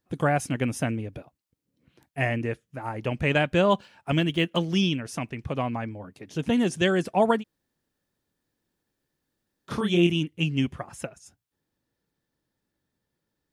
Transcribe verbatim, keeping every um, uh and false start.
the grass and they're going to send me a bill. And if I don't pay that bill, I'm going to get a lien or something put on my mortgage. The thing is, there is already creating a new process.